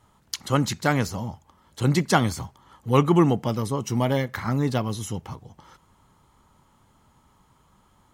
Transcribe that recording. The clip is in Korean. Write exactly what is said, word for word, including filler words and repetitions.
전 직장에서 전 직장에서 월급을 못 받아서 주말에 강의 잡아서 수업하고